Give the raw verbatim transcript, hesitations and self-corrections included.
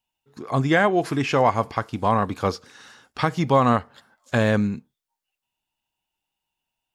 on the artwork for this show, I have Packy Bonner because Packy Bonner, um,